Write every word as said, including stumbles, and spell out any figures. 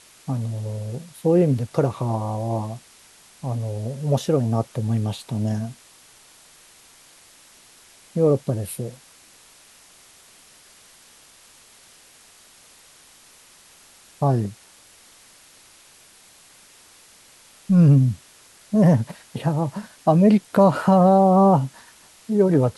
あの、そういう意味でプラハは、あの、面白いなって思いましたね。ヨーロッパです。はい。うん。ねいや、アメリカよりは